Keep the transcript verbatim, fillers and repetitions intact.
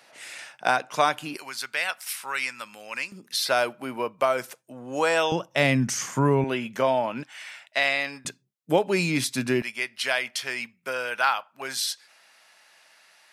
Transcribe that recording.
Uh, Clarkie, it was about three in the morning, so we were both well and truly gone. And what we used to do to get J T bird up was